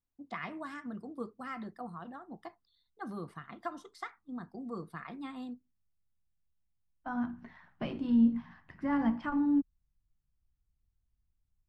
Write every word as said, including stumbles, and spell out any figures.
trải qua, mình cũng vượt qua được câu hỏi đó một cách nó vừa phải, không xuất sắc nhưng mà cũng vừa phải nha em. Vâng ạ. Vậy thì thực ra là trong